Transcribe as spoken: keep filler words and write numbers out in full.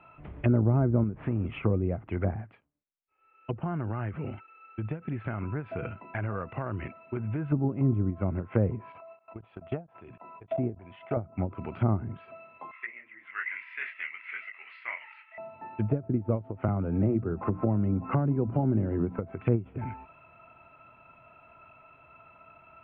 and arrived on the scene shortly after that. Upon arrival, the deputies found Rissa at her apartment with visible injuries on her face, which suggested that she had been struck multiple times. The injuries were consistent with physical assault. The deputies also found a neighbor performing cardiopulmonary resuscitation.